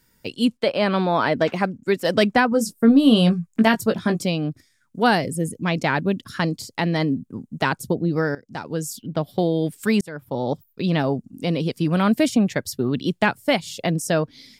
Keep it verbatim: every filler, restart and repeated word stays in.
I eat the animal. I like have like that was for me. That's what hunting was. Is my dad would hunt, and then that's what we were. That was the whole freezer full, you know. And if he went on fishing trips, we would eat that fish. And so